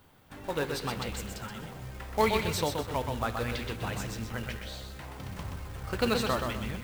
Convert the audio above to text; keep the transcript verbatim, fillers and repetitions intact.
although this might take some time. Or you can solve the problem by going to Devices and Printers. Click on the Start menu,